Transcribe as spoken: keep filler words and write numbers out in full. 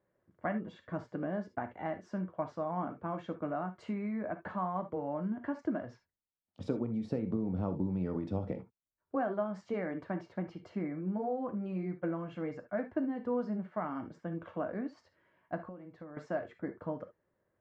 French customers, baguettes and croissants and pain au chocolat, to car-born customers. So when you say boom, how boomy are we talking? Well, last year in twenty twenty-two, more new boulangeries opened their doors in France than closed, according to a research group called